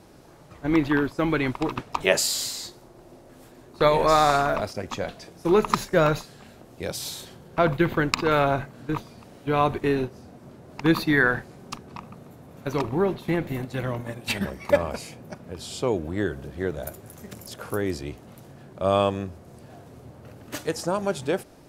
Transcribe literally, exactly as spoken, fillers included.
That means you're somebody important. Yes. So, yes. Uh, last I checked. So let's discuss. Yes. How different uh, this job is this year as a world champion general manager. Oh my gosh, it's so weird to hear that. It's crazy. Um, it's not much different.